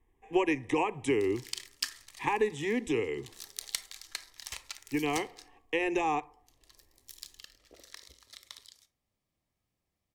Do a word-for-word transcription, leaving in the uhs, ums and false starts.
What did God do? How did you do? You know, and uh,